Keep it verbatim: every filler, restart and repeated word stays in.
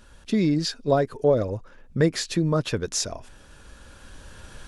Cheese, like oil, makes too much of itself.